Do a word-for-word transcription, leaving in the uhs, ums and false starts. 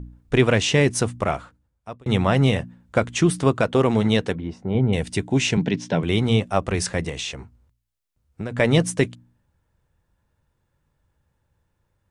превращается в прах, а понимание, как чувство, которому нет объяснения в текущем представлении о происходящем. Наконец-таки,